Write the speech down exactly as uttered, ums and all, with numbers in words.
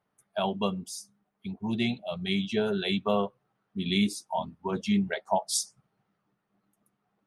albums, including a major label release on Virgin Records.